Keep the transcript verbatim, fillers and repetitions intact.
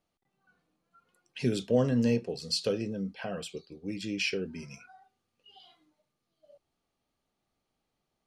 He was born in Naples and studied in Paris with Luigi Cherubini.